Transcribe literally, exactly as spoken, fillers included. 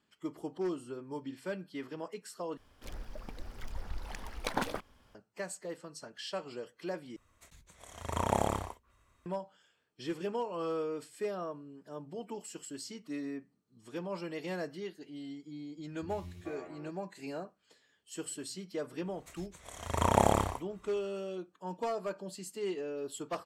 ce que propose MobileFun qui est vraiment extraordinaire. Un casque iPhone cinq, chargeur, clavier. J'ai vraiment euh, fait un, un bon tour sur ce site et vraiment je n'ai rien à dire. Il, il, il, ne manque, il ne manque rien sur ce site, il y a vraiment tout. Donc euh, en quoi va consister euh, ce partenariat ?